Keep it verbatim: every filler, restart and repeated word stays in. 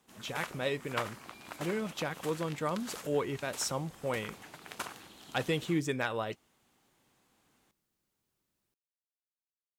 Jack may have been on, I don't know if Jack was on drums or if at some point, I think he was in that like